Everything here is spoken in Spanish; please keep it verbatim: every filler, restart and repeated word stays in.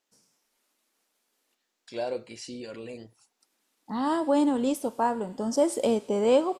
Claro que sí, Orlen. Ah, bueno, listo, Pablo. Entonces eh, te dejo